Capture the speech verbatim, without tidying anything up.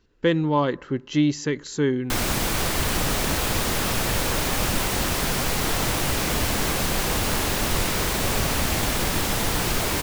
Ben White with G six soon.